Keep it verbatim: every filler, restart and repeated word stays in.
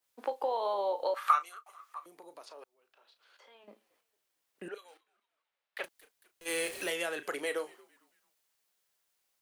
un poco off. A mí, a mí un poco pasado de vueltas. Sí. Luego, eh, la idea del primero